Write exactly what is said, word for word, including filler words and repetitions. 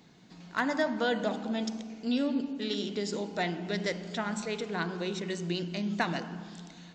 Another Word document, newly it is opened with the translated language, it has been in Tamil.